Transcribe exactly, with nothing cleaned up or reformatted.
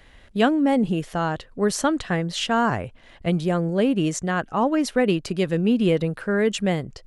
Young men, he thought, were sometimes shy, and young ladies not always ready to give immediate encouragement.